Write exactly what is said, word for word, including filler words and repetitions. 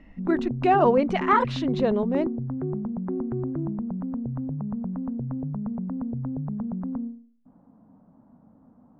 We're to go into action, gentlemen.